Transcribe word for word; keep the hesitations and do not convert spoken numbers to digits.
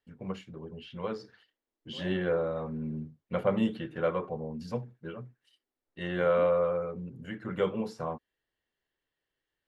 Du coup, moi, je suis d'origine chinoise. Ouais. J'ai euh, ma famille qui était là-bas pendant dix ans déjà. Et Mmh. euh, vu que le Gabon, c'est un